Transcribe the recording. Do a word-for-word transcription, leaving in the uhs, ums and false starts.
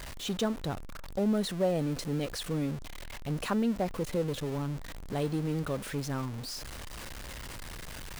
She jumped up, almost ran into the next room, and coming back with her little one, laid him in Godfrey's arms.